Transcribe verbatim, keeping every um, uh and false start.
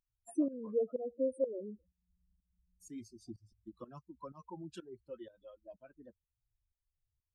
Sí, yo creo que sí. Sí, sí, sí, sí, sí. Conozco, conozco mucho la historia, la, la parte de la